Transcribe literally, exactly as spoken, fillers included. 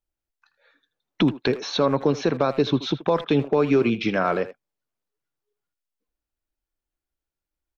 Tutte sono conservate sul supporto in cuoio originale.